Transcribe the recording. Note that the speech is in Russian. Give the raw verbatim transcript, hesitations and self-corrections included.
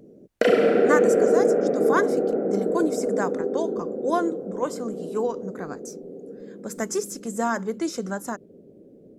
Надо сказать, что фанфики далеко не всегда про то, как он бросил ее на кровать. По статистике за две тысячи двадцатый